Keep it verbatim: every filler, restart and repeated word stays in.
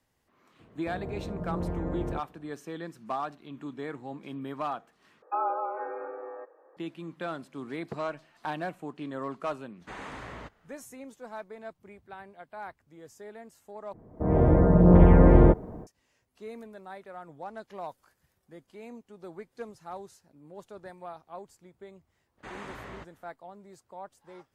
The allegation comes two weeks after the assailants barged into their home in Mewat, taking turns to rape her and her fourteen-year-old cousin. This seems to have been a pre-planned attack. The assailants, four of came in the night around one o'clock. They came to the victim's house, and most of them were out sleeping in the fields. In fact, on these cots, they